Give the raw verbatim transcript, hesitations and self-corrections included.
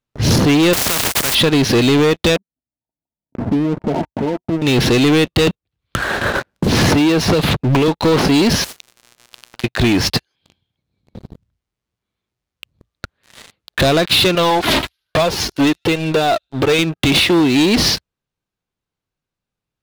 C F F pressure is elevated, C S F protein is elevated, C S F glucose is decreased. Collection of pus within the brain tissue is